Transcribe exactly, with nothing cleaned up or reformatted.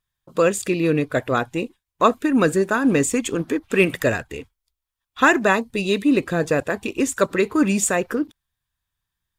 Purse के लिए उन्हें कटवाते और फिर मजेदार मैसेज उन पे प्रिंट कराते। हर बैग पे ये भी लिखा जाता कि इस कपड़े को रिसाइकल